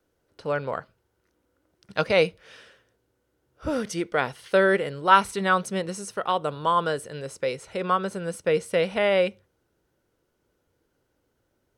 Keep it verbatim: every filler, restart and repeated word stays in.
to learn more. Okay. Whew, deep breath. Third and last announcement. This is for all the mamas in this space. Hey, mamas in this space, say hey.